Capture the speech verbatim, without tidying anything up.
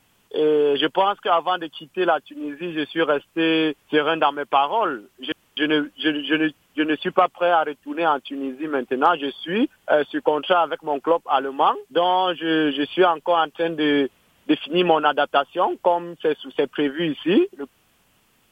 Et je pense qu'avant de quitter la Tunisie, je suis resté serein dans mes paroles. Je, je, ne, je, je, ne, je ne suis pas prêt à retourner en Tunisie maintenant. Je suis euh, sur contrat avec mon club allemand, dont je, je suis encore en train de, de finir mon adaptation, comme c'est, c'est prévu ici. Le